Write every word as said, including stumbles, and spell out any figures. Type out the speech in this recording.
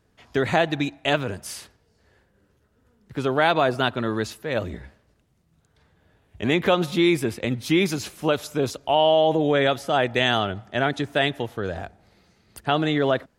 There had to be evidence, because a rabbi is not going to risk failure. And then comes Jesus, and Jesus flips this all the way upside down. And aren't you thankful for that? How many of you are like,